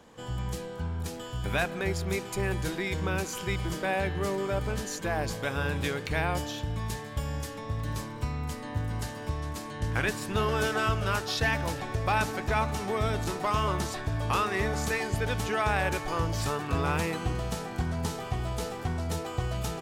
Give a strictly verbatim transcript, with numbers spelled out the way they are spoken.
That makes me tend to leave my sleeping bag rolled up and stashed behind your couch. And it's knowing I'm not shackled by forgotten words and bonds on the ink stains that have dried upon some line.